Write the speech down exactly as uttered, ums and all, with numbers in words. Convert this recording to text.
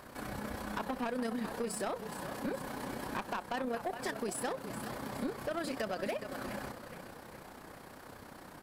아빠 바로 너 잡고 있어? 응? 아빠 아빠는 거야 꼭 잡고 있어? 응? 떨어질까봐 그래?